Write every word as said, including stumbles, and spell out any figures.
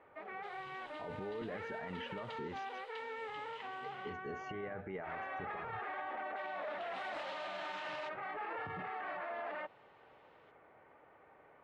Obwohl es ein Schloss ist, ist es sehr bejaht gebaut.